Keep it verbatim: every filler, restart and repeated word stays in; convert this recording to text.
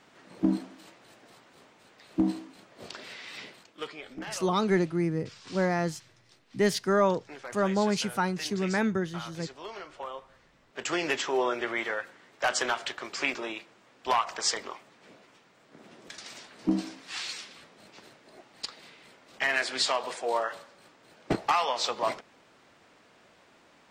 Looking at metal, it's longer to grieve it. Whereas this girl, for a moment, she finds, she remembers, and she's like, aluminum foil between the tool and the reader, that's enough to completely block the signal. And as we saw before, I'll also block